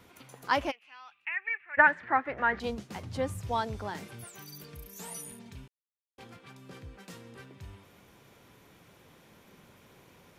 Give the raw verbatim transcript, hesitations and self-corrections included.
I can tell every product's profit margin at just one glance.